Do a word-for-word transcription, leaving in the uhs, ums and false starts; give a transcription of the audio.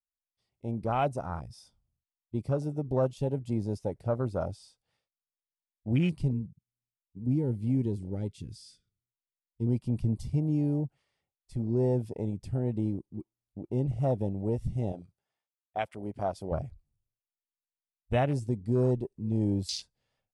In God's eyes, because of the bloodshed of Jesus that covers us, we can, we are viewed as righteous, and we can continue to live in eternity in heaven with him after we pass away. That is the good news